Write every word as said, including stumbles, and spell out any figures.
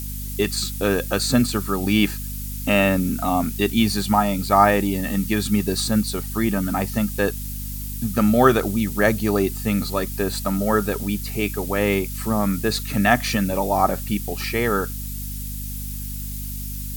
it's a, a sense of relief, and um, it eases my anxiety and, and gives me this sense of freedom. And I think that the more that we regulate things like this, the more that we take away from this connection that a lot of people share.